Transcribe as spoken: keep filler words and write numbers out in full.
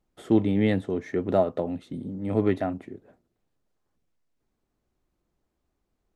书里面所学不到的东西，你会不会这样觉得？